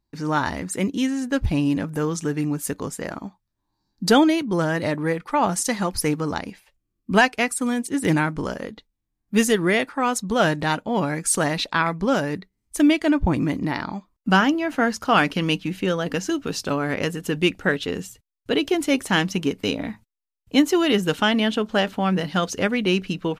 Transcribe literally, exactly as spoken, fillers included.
lives and eases the pain of those living with sickle cell. Donate blood at Red Cross to help save a life. Black excellence is in our blood. Visit redcrossblood.org slash ourblood to make an appointment now. Buying your first car can make you feel like a superstar as it's a big purchase, but it can take time to get there. Intuit is the financial platform that helps everyday people